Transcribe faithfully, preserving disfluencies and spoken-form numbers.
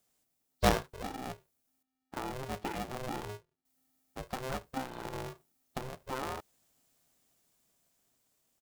chợt là họ nó chạy không nổi. Trong lúc trong lúc đó